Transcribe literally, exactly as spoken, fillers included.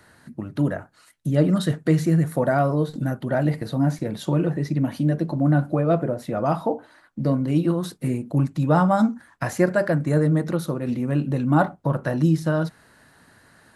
cultura. Y hay unas especies de forados naturales que son hacia el suelo, es decir, imagínate como una cueva, pero hacia abajo, donde ellos eh, cultivaban a cierta cantidad de metros sobre el nivel del mar hortalizas,